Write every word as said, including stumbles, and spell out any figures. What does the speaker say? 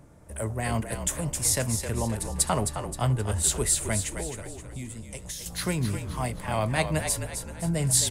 around a twenty-seven kilometre tunnel under the Swiss-French border using extremely high power magnets and then